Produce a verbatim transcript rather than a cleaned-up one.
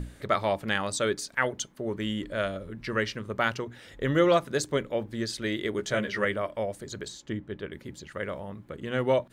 about half an hour, so it's out for the uh, duration of the battle. In real life, at this point, obviously, it would turn its radar off. It's a bit stupid that it keeps its radar on, but you know what?